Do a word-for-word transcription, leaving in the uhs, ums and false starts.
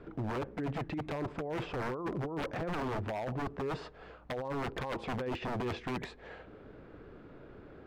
with Bridger Teton Forest, so we're, we're heavily involved with this, along with conservation districts.